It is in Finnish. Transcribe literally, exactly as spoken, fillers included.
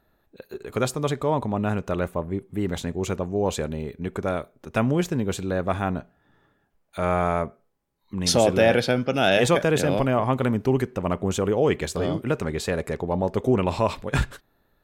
kun tästä on tosi kauan, kun mä oon nähnyt tämän leffan viimeksi niin useita vuosia, niin nyt kun tämä muisti niin silleen vähän ää, niin esoteerisempana ehkä. Esoteerisempana ja hankalimmin tulkittavana kuin se oli oikeastaan. Oli yllättävänkin selkeä, kun vaan malttoi kuunnella hahmoja.